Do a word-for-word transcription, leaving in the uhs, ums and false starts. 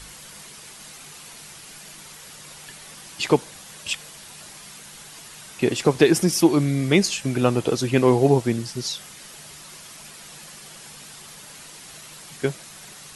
Ich glaube, ich, ja, ich glaube, der ist nicht so im Mainstream gelandet, also hier in Europa wenigstens. Okay.